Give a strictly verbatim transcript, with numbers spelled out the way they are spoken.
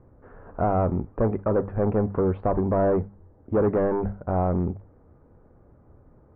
Um, thank, I'd like to thank him for stopping by yet again. Um,